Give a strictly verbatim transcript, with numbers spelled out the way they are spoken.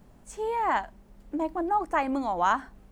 เชี่ยแม็กมันนอกใจมึงเหรอวะ